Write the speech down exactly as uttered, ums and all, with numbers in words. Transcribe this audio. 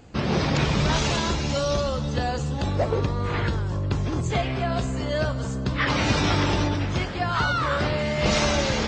Take your silver spoon, dip your